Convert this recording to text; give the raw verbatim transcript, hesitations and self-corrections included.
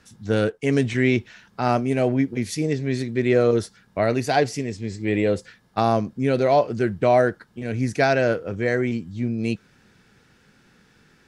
the imagery. Um, you know, we we've seen his music videos, or at least I've seen his music videos. Um, you know, they're all they're dark. You know, he's got a, a very unique